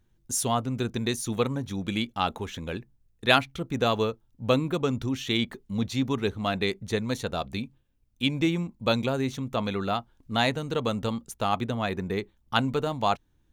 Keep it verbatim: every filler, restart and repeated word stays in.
സ്വാതന്ത്ര്യത്തിന്റെ സുവർണ്ണ ജൂബിലി ആഘോഷങ്ങൾ, രാഷ്ട്രപിതാവ് ബംഗബന്ധു ഷെയ്ഖ് മുജിബുർ റഹ്മാന്റെ ജന്മശതാബ്ദി, ഇന്ത്യയും ബംഗ്ലാദേശും തമ്മിലുള്ള നയതന്ത്ര ബന്ധം സ്ഥാപിതമായതിന്റെ അമ്പതാം വാർഷികം